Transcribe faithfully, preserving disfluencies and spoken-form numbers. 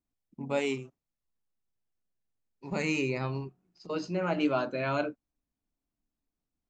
भाई वही हम सोचने वाली बात है। और